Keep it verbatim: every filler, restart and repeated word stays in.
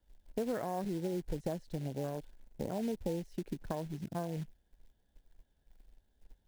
They were all he really possessed in the world, the only place he could call his own.